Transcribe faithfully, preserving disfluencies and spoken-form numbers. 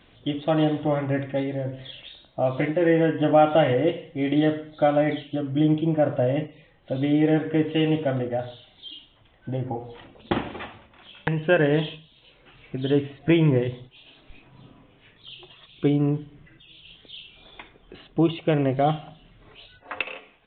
Ibsen M two hundred का error, printer error जब आता है, एडीएफ का लाइट जब ब्लिंकिंग करता है तभी एरर कैसे निकालेगा। देखो सेंसर है, इधर एक स्प्रिंग है, स्प्रिंग पुश करने का